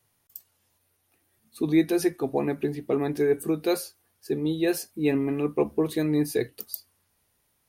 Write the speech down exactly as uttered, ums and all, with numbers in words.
Su dieta se compone principalmente de frutas, semillas y en menor proporción de insectos.